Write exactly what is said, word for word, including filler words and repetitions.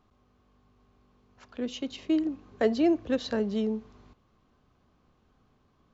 включить фильм один плюс один